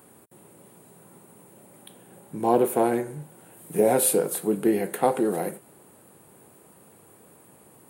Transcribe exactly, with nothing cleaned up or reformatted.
Modifying the assets would be a copyright